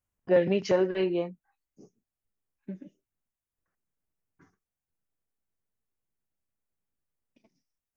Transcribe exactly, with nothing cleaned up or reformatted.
गर्मी चल रही है।